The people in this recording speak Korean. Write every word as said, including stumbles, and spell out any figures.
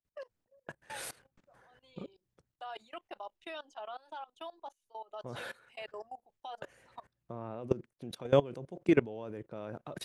아니, 나 이렇게 맛 표현 잘하는 사람 처음 봤어. 나 어. 지금 배 너무 고파졌어. 아 나도 좀 저녁을 떡볶이를 먹어야 될까 아